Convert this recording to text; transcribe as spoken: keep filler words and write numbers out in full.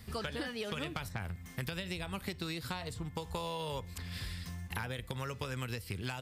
Suele, suele pasar. Entonces digamos que tu hija es un poco... A ver, ¿cómo lo podemos decir? La